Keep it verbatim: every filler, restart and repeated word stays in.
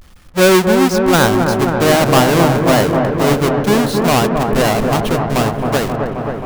Though these plans would bear my own weight, they would too slight to bear much of my freight.